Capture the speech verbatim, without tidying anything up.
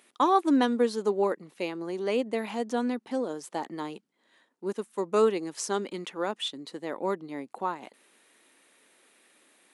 All the members of the Wharton family laid their heads on their pillows that night, with a foreboding of some interruption to their ordinary quiet.